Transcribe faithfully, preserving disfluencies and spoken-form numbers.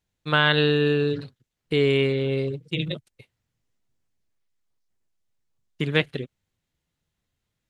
Mal eh, silvestre, silvestre.